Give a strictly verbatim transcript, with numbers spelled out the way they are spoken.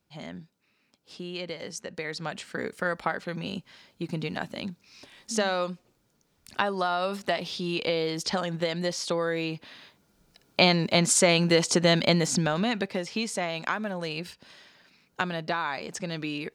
him. He it is that bears much fruit, for apart from me, you can do nothing. So I love that he is telling them this story and, and saying this to them in this moment, because he's saying, I'm going to leave. I'm going to die. It's going to be